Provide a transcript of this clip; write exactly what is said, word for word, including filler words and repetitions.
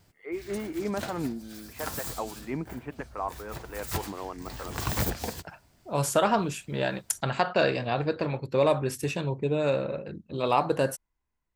ايه ايه ايه مثلا اللي شدك او اللي يمكن يشدك في العربيات اللي هي الفورمولا واحد مثلا؟ هو الصراحة مش يعني، أنا حتى يعني عارف أنت لما كنت بلعب بلاي ستيشن وكده، الألعاب بتاعت